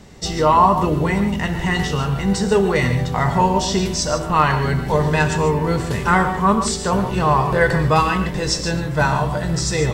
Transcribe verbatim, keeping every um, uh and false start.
Yaw the wing and pendulum into the wind are whole sheets of plywood or metal roofing. Our pumps don't yaw, they're combined piston, valve, and seal.